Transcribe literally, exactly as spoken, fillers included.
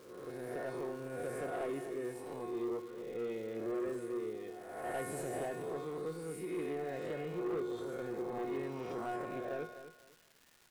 un tercer país que es, como te digo, eh, lugares de países asiáticos o cosas así que vienen aquí a México y pues obviamente como tienen mucho más capital,